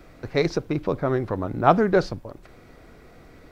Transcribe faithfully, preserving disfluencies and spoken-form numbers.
the case of people coming from another discipline